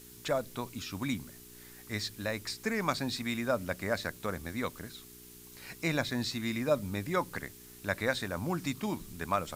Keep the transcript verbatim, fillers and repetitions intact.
chato y sublime. Es la extrema sensibilidad la que hace actores mediocres, es la sensibilidad mediocre la que hace la multitud de malos